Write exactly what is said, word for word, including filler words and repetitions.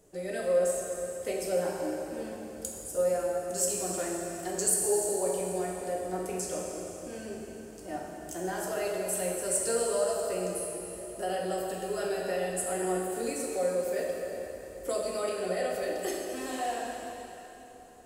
the universe, things will happen. Mm. So yeah, just keep on trying and just go for what you want. Let nothing stop you. Mm. Yeah, and that's what I do. It's like there's still a lot of things that I'd love to do, and my parents are not fully supportive of it. Probably not even aware of it.